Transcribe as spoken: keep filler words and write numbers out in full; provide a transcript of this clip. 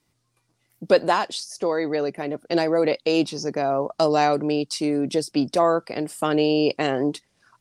but that story really kind of, and I wrote it ages ago, allowed me to just be dark and funny and